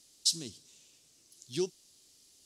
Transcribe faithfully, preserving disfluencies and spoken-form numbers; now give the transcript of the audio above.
me. You'll